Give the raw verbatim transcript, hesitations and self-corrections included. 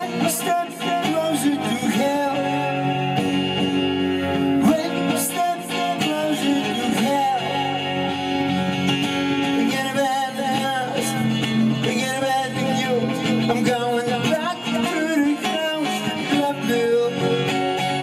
Step closer to hell. When you step closer to hell, forget about the house, forget about the guilt. I'm going back through the crowds, love bill.